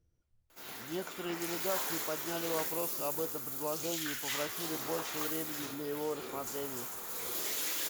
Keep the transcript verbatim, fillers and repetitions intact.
Некоторые делегации подняли вопрос об этом предложении и попросили больше времени для его рассмотрения.